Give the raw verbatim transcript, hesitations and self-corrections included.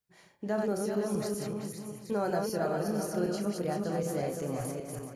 давно свело мышцы, но она все равно неустойчиво пряталась за этой маской.